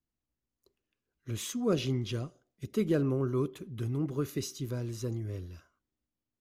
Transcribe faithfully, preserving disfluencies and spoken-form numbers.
Le Suwa-jinja est également l'hôte de nombreux festivals annuels.